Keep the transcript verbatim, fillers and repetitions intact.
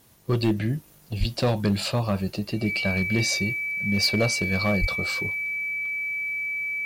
Au début, Vitor Belfort avait été déclaré blessé, mais cela s'avéra être faux.